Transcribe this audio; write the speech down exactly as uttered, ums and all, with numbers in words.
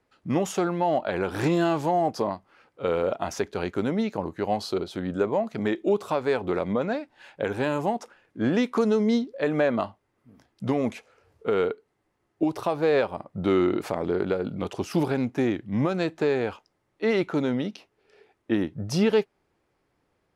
non seulement elle réinvente euh, un secteur économique, en l'occurrence celui de la banque, mais au travers de la monnaie, elle réinvente l'économie elle-même. Donc, euh, au travers de enfin, le, la, notre souveraineté monétaire et économique est directement